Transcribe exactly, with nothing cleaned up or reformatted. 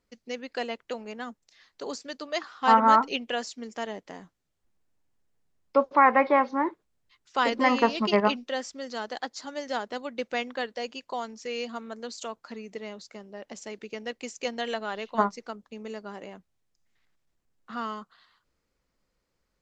जितने भी कलेक्ट होंगे ना, तो उसमें तुम्हें हाँ हर मंथ हाँ। इंटरेस्ट मिलता रहता है। तो फायदा क्या है इसमें? फायदा कितना यही है इंटरेस्ट कि मिलेगा? इंटरेस्ट मिल जाता है, अच्छा मिल जाता है। वो डिपेंड करता है कि कौन से हम मतलब स्टॉक खरीद रहे हैं उसके अंदर, एसआईपी के अंदर किसके अंदर लगा रहे हैं, कौन अच्छा। सी कंपनी में लगा रहे हैं। हाँ।